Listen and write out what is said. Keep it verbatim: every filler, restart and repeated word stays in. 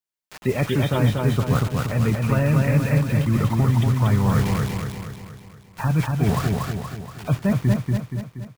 They exercise discipline, and they plan and execute according to priority. Habit four. Effective